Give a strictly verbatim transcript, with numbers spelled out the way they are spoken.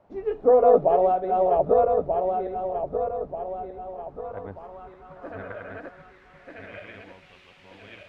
Did you just throw another bottle at me? I'll throw another bottle at me. I'll throw another bottle at me. I'll throw another bottle at me.